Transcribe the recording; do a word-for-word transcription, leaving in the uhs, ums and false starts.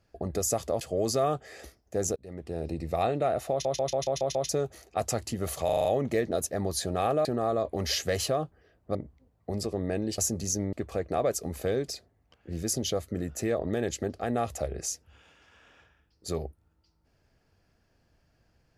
Und das sagt auch Rosa, der, der mit der, der die Wahlen da erforschte. Attraktive Frauen gelten als emotionaler und schwächer, weil unsere männliche in diesem geprägten Arbeitsumfeld wie Wissenschaft, Militär und Management ein Nachteil ist. So.